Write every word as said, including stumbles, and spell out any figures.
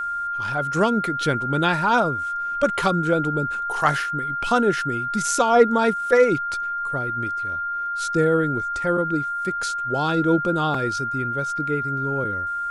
I have drunk it, gentlemen, I have. But come, gentlemen, crush me, punish me, decide my fate, cried Mitya, staring with terribly fixed, wide-open eyes at the investigating lawyer.